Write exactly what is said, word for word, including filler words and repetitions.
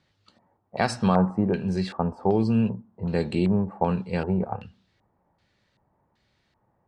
Erstmals siedelten sich Franzosen in der Gegend von Erie an.